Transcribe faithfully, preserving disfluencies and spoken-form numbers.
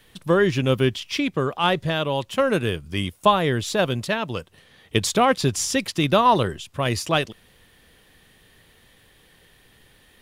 version of its cheaper iPad alternative, the Fire seven tablet. It starts at sixty dollars, priced slightly